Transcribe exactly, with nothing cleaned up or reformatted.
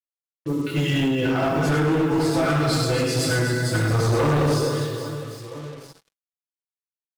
Porque, apesar de eu gostar dos certas horas,